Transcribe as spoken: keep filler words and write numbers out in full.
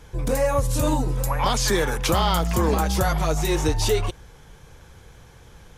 Bells too. My shit a drive through. My trap house is a chicken.